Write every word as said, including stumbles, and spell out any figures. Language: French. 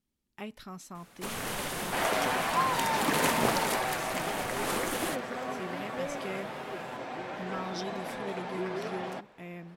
être en santé. C'est vrai parce que manger des fruits et légumes bio, euh,